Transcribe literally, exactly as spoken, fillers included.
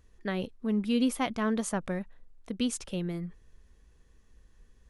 night, when Beauty sat down to supper, the Beast came in.